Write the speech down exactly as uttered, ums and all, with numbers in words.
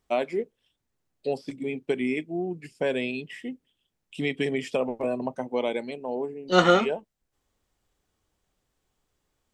conseguir um emprego diferente que me permite trabalhar numa carga horária menor hoje em uhum. dia.